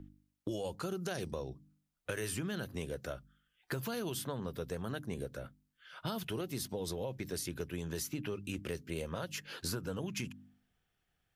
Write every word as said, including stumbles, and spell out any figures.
Уокър Дайбъл. Резюме на книгата. Каква е основната тема на книгата? Авторът използва опита си като инвеститор и предприемач, за да научи